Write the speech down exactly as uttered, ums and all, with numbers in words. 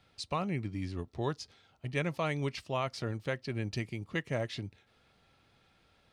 responding to these reports, identifying which flocks are infected and taking quick action.